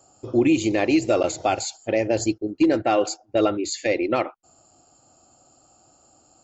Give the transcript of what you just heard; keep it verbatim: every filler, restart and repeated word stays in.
originaris de les parts fredes i continentals de l'hemisferi nord.